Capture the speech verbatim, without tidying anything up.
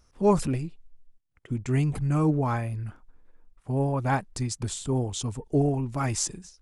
Fourthly, to drink no wine, for that is the source of all vices.